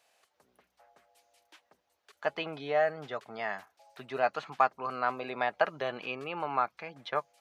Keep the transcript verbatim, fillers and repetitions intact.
Ketinggian joknya tujuh ratus empat puluh enam milimeter dan ini memakai jok